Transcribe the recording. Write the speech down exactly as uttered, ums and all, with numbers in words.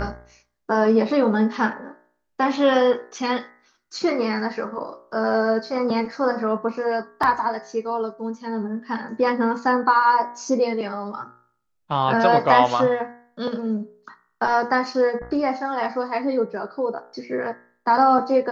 呃也是有门槛的。但是前去年的时候，呃去年年初的时候，不是大大的提高了工签的门槛，变成三八七零零了吗？啊，这么呃，但高吗？是，嗯嗯，呃，但是毕业生来说还是有折扣的，就是达到这个。